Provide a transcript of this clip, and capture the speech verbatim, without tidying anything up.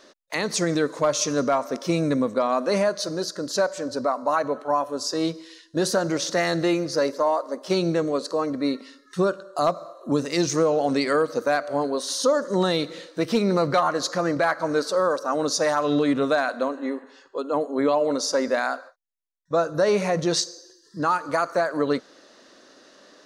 answering their question about the kingdom of God. They had some misconceptions about Bible prophecy, misunderstandings. They thought the kingdom was going to be put up with Israel on the earth at that point. Well, certainly the kingdom of God is coming back on this earth. I want to say hallelujah to that. Don't you? Well, don't we all want to say that? But they had just not got that really